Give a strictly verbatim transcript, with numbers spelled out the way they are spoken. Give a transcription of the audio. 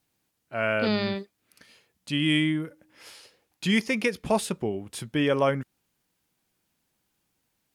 Um, mm. Do you do you think it's possible to be alone?